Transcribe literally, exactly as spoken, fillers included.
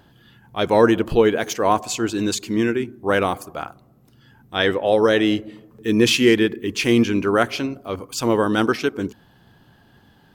I've already deployed extra officers in this community right off the bat. I've already initiated a change in direction of some of our membership and